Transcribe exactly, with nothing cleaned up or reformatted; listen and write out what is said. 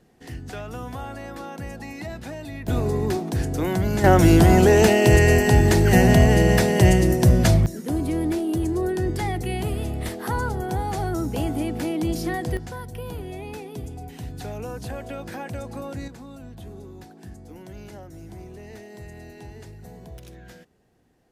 চলো মানে মানে দিয়ে ফেলি ডুব তুমি আমি মিলে দুজনেই মনটাকে বেঁধে ফেলি সাত পাকে চলো ছোট খাটো করি ভুল চুক তুমি আমি মিলে।